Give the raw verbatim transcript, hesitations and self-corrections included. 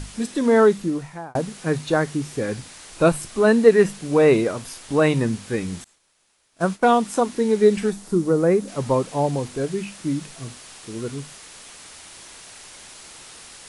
Mister Merrithew had, as Jackie said, the splendidest way of splainin' things, and found something of interest to relate about almost every street of the little